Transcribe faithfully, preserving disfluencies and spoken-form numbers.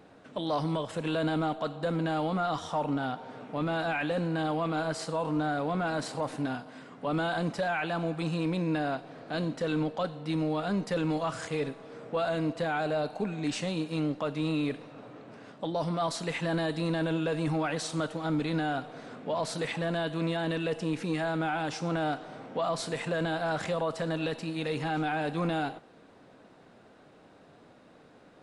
اللهم اغفر لنا ما قدمنا وما أخرنا وما أعلنا وما أسررنا وما أسرفنا وما أنت أعلم به منا، أنت المقدم وأنت المؤخر وأنت على كل شيء قدير. اللهم أصلح لنا ديننا الذي هو عصمة أمرنا، وأصلح لنا دنيانا التي فيها معاشنا، وأصلح لنا آخرتنا التي إليها معادنا.